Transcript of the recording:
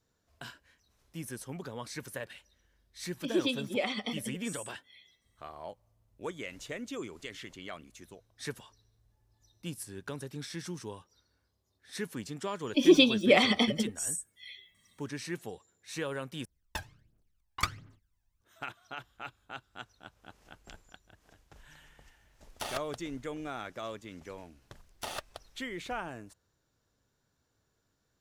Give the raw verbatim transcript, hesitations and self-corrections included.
弟子从不敢望师傅栽培，师傅但有吩咐，弟子一定照办。好，我眼前就有件事情要你去做。师傅，弟子刚才听师叔说，师傅已经抓住了天地会飞升陈近南，不知师傅是要让弟子……哈哈哈哈哈哈！高进忠啊，高进忠，至善。